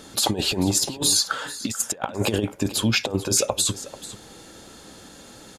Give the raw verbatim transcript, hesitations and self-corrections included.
Mechanismus ist der angeregte Zustand des Absurdum.